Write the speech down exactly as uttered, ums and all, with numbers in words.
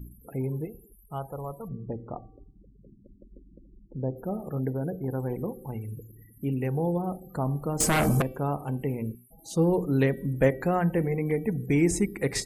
అయింది. ఆ తర్వాత బెకా బెకా రెండు వేల ఇరవైలో అయింది. ఈ లెనోవో కంకాసా బెకా అంటే ఏంటి? సో లె బెకా అంటే మీనింగ్ ఏంటి? Basic X